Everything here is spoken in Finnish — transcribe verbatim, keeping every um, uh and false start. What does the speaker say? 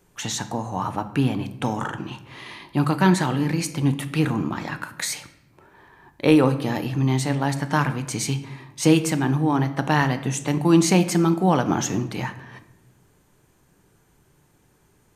kohoava pieni torni, jonka kansa oli ristinyt pirun majakaksi. Ei oikea ihminen sellaista tarvitsisi, seitsemän huonetta päälletysten kuin seitsemän kuolemansyntiä.